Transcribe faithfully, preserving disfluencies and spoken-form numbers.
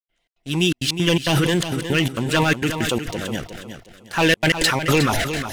이미 이십 년이나 흐른 전쟁을 연장하기로 결정했더라면 탈레반의 장악을 막아